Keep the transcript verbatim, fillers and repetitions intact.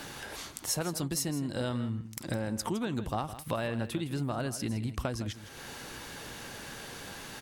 Das hat uns so ein bisschen ähm, äh, ins Grübeln gebracht, weil natürlich wissen wir alles, die Energiepreise